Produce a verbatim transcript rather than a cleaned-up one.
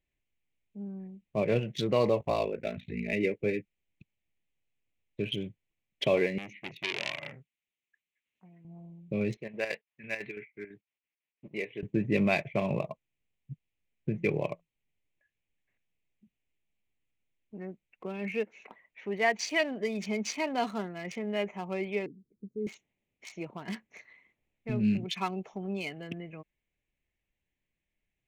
嗯哦，要是知道的话，我当时应该也会就是找人一起去玩儿，嗯因为现在现在就是也是自己买上了，自己玩儿。那果然是暑假欠的，以前欠的很了，现在才会越越喜喜欢，要补嗯偿童年的那种。